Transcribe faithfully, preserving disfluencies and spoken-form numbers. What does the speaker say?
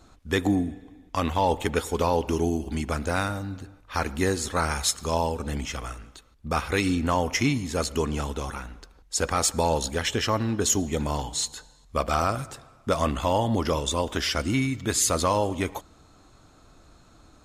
بگو آنها که به خدا دروغ می‌بندند هرگز رستگار نمی‌شوند. بهره ناچیز از دنیا دارند، سپس بازگشتشان به سوی ماست و بعد به آنها مجازات شدید به سزای